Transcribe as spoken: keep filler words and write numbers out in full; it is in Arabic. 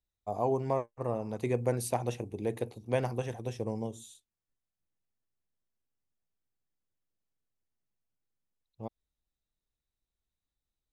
اول مره النتيجه تبان الساعه حداشر بالليل، كانت تبان حداشر حداشر ونص.